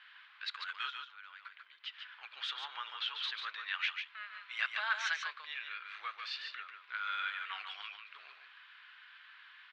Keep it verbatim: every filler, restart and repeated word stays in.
Parce qu'on a besoin de valeur économique en consommant moins de ressources et moins d'énergie. Il n'y a pas cinquante mille voies possibles, il y en a en grande